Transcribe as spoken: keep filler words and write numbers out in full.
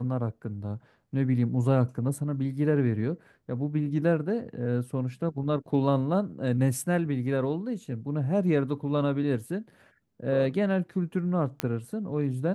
insanlar hakkında, ne bileyim uzay hakkında sana bilgiler veriyor. Ya bu bilgiler de e, sonuçta bunlar kullanılan e, nesnel bilgiler olduğu için bunu her yerde kullanabilirsin. E, genel kültürünü arttırırsın. O yüzden